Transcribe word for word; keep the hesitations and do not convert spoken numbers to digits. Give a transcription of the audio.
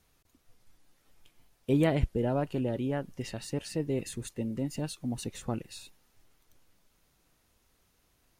Ella esperaba que le haría deshacerse de sus tendencias homosexuales.